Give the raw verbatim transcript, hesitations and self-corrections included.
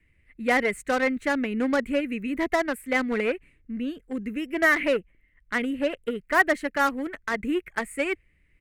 या रेस्टॉरंटच्या मेनूमध्ये विविधता नसल्यामुळे मी उद्विग्न आहे आणि हे एका दशकाहून अधिक असे